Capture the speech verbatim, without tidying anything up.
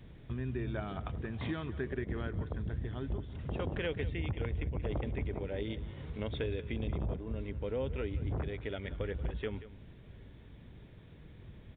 de la abstención, ¿usted cree que va a haber porcentajes altos? Yo creo que sí, creo que sí, porque hay gente que por ahí no se define ni por uno ni por otro y, y cree que la mejor expresión